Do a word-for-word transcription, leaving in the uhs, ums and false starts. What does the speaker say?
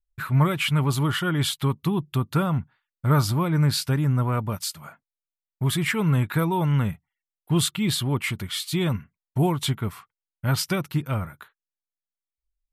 Их мрачно возвышались то тут, то там развалины старинного аббатства. Усеченные колонны, куски сводчатых стен, портиков, остатки арок.